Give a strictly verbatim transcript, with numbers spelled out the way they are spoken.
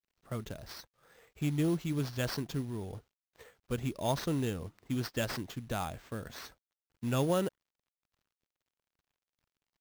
protests. He knew he was destined to rule, but he also knew he was destined to die first. No one